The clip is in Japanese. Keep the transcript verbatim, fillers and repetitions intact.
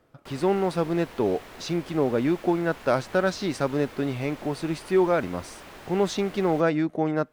既存のサブネットを新機能が有効になった新しいサブネットに変更する必要があります。この新機能が有効になっ